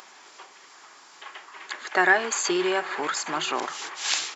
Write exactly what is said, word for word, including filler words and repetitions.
вторая серия форс мажор